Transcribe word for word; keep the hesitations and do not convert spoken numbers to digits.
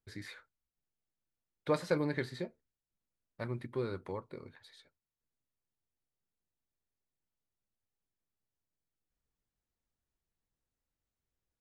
Ejercicio. ¿Tú haces algún ejercicio? ¿Algún tipo de deporte o ejercicio?